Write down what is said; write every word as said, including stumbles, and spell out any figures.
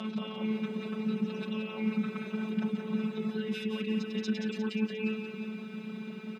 I feel like it's, it's a ten fourteen thing.